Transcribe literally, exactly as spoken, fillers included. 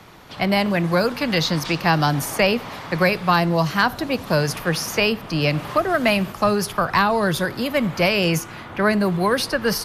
And then when road conditions become unsafe, the Grapevine will have to be closed for safety and could remain closed for hours or even days during the worst of the